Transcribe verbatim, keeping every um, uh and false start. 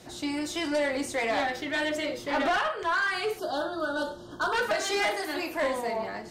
She she's literally straight up. Yeah, she'd rather say it straight up. But I'm nice. I'm a, I'm a but she is a sweet person, yeah.